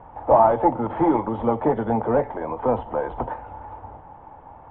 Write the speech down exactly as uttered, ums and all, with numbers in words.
Well, I think the field was located incorrectly in the first place, but